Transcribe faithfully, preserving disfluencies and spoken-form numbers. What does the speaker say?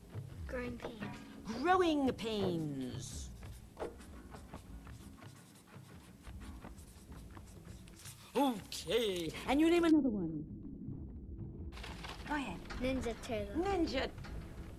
Growing pains. Growing pains. Okay. And you name another one. Go ahead. Ninja Turtle. Ninja